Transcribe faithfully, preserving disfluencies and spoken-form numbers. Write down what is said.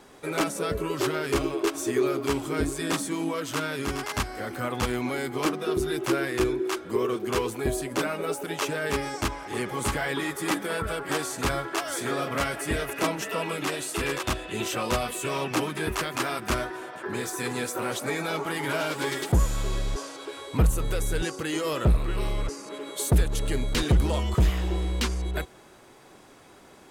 Нас окружают, сила духа здесь уважают. Как орлы мы гордо взлетаем, город Грозный всегда нас встречает. И пускай летит эта песня, сила братьев в том, что мы вместе. Иншаллах, все будет как надо, вместе не страшны нам преграды. Мерседес или Приора, Стечкин или Глок.